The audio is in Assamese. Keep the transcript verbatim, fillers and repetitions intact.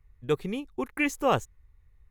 খাদ্যখিনি উৎকৃষ্ট আছিল